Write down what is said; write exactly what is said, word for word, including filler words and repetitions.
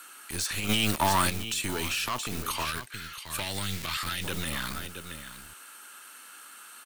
is hanging on to a shopping cart, falling behind a man.